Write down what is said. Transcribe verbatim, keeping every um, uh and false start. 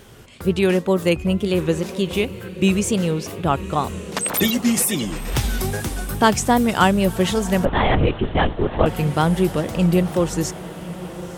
Video report देखने के लिए विजिट कीजिए B B C news dot com. B B C Pakistan में आर्मी ऑफिशियल्स ने बताया है कि सियालकोट वर्किंग बाउंड्री पर इंडियन फोर्सेस